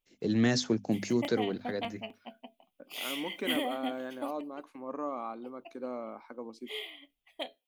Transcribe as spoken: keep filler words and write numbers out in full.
الماس والكمبيوتر والحاجات دي. انا ممكن ابقى يعني اقعد معاك في مرة اعلمك كده حاجة بسيطة.